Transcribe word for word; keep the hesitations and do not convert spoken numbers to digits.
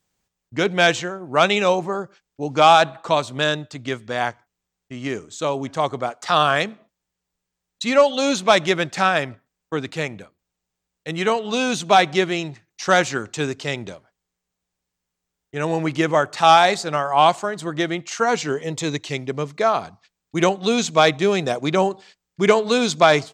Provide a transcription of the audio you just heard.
Good measure, running over, will God cause men to give back to you. So we talk about time. So you don't lose by giving time for the kingdom. And you don't lose by giving treasure to the kingdom. You know, when we give our tithes and our offerings, we're giving treasure into the kingdom of God. We don't lose by doing that. We don't, we don't lose by